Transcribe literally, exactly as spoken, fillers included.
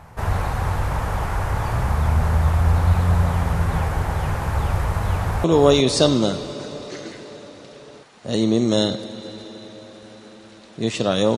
ويسمى أي مما يشرع